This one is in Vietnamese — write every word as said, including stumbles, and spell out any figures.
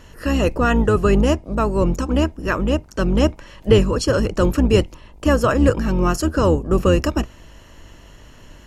Khai hải quan đối với nếp bao gồm thóc nếp, gạo nếp, tấm nếp để hỗ trợ hệ thống phân biệt, theo dõi lượng hàng hóa xuất khẩu đối với các mặt